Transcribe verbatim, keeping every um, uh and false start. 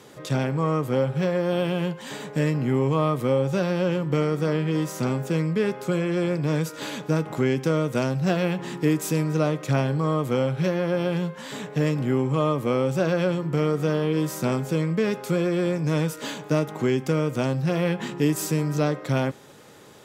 I'm over here and you over there, but there is something between us that's greater than hair. It seems like I'm over here and you over there, but there is something between us that's greater than hair. It seems like I'm